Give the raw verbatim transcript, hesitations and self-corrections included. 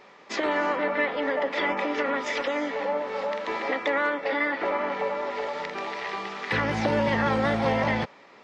Swear regretting like the tattoos on my skin. Not the wrong path. Promise me that I'll love you.